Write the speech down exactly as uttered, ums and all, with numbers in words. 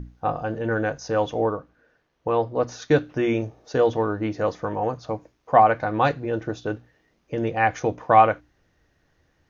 uh, an internet sales order. Well, let's skip the sales order details for a moment. So product, I might be interested in the actual product.